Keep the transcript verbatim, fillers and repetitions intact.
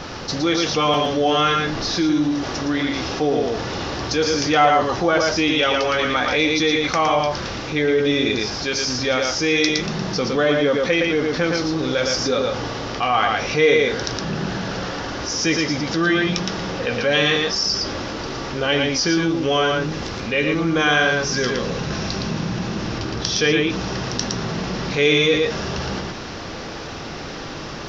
Wishbone one, two, three, four. Just as y'all requested, y'all wanted my A J call. Here it is, just as y'all said. So grab your paper and pencil and let's go. Alright, hair. sixty-three, advance. ninety-two, one, negative nine, zero. Shape, head.